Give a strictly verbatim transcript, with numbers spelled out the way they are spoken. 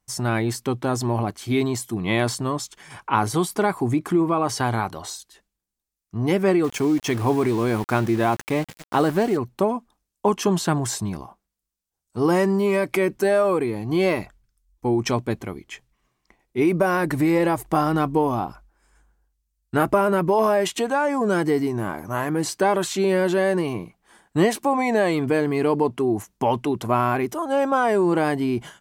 Sná istota zmohla tienistú nejasnosť a zo strachu vykľúvala sa radosť. Neveril, čo Ujček hovoril o jeho kandidátke, ale veril to, o čom sa mu snilo. Len nejaké teórie, nie, poučal Petrovič. Ibák viera v Pána Boha. Na Pána Boha ešte dajú na dedinách, najmä starší a ženy. Nespomína im veľmi robotu v potu tvári, to nemajú radi.